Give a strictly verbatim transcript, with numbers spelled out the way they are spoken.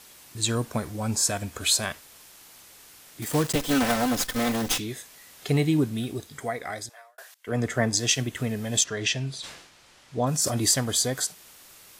zero point one seven percent. Before taking the helm as Commander-in-Chief, Kennedy would meet with Dwight Eisenhower during the transition between administrations. Once, on December sixth,